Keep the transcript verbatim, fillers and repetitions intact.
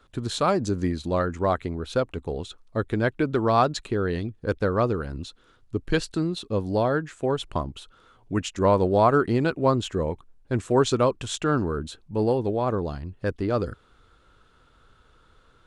To the sides of these large rocking receptacles are connected the rods carrying, at their other ends, the pistons of large force pumps, which draw the water in at one stroke and force it out to sternwards below the waterline at the other.